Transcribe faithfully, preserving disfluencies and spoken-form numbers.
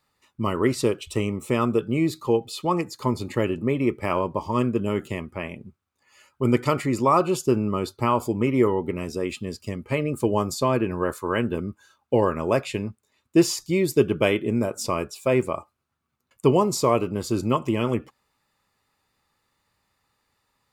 My research team found that News Corp swung its concentrated media power behind the No campaign. When the country's largest and most powerful media organisation is campaigning for one side in a referendum or an election, this skews the debate in that side's favour. The one-sidedness is not the only